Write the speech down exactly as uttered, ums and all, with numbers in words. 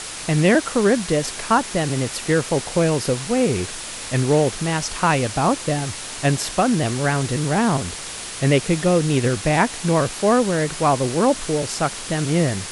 and their Charybdis caught them in its fearful coils of wave, and rolled mast-high about them, and spun them round and round, and they could go neither back nor forward while the whirlpool sucked them in.